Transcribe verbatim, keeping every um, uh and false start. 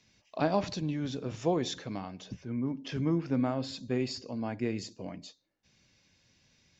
I often use a voice command to move, to move the mouse based on my gaze point.